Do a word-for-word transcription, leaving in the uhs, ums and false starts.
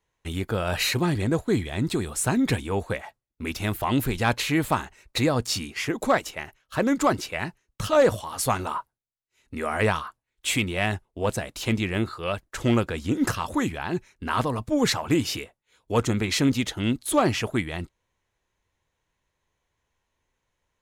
一个十万元的会员就有三折优惠，每天房费加吃饭只要几十块钱，还能赚钱，太划算了。女儿呀，去年我在天地人和充了个银卡会员，拿到了不少利息，我准备升级成钻石会员。